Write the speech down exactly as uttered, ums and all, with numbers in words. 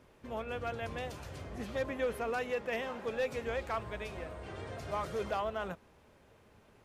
मोहल्ले वाले में जिसमें भी जो सलाहियतें हैं उनको लेके जो है काम करेंगे। वाक़ई दावना।